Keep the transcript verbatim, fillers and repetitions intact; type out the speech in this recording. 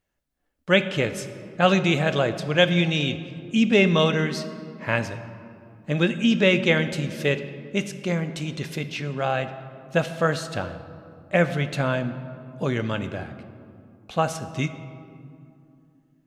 Brake kits, L E D headlights, whatever you need, eBay Motors has it. And with eBay Guaranteed Fit, it's guaranteed to fit your ride the first time, every time, or your money back. Plus a deep